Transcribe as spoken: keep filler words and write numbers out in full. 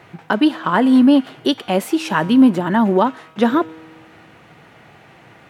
अभी हाल ही में एक ऐसी शादी में जाना हुआ जहाँ